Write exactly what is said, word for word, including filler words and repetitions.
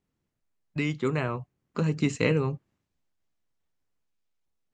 Đi chỗ nào? Có thể chia sẻ được không?